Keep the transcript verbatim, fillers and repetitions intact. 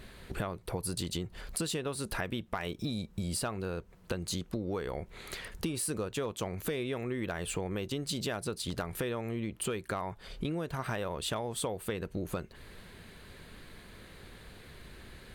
股票投资基金，这些都是台币百亿以上的等级部位哦。第四个，就总费用率来说，美金计价这几档费用率最高，因为它还有销售费的部分。